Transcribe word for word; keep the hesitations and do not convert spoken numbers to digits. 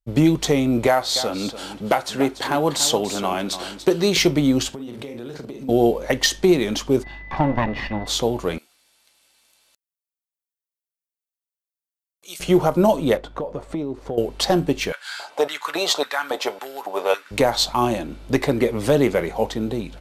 butane gas and battery-powered soldering irons, but these should be used when you've gained a little bit more experience with conventional soldering. If you have not yet got the feel for temperature, then you could easily damage a board with a gas iron. They can get very, very hot indeed.